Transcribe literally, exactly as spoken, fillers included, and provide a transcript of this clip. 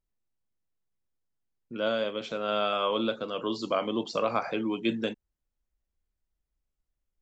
لا يا باشا، انا اقول لك، انا الرز بعمله بصراحة حلو جدا.